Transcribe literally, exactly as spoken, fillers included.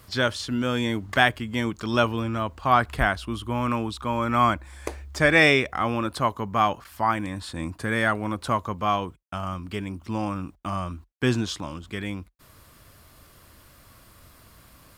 Jeff Chameleon back again with the Leveling Up podcast. What's going on? What's going on? Today, I want to talk about financing. Today, I want to talk about um, getting loan, um, business loans, getting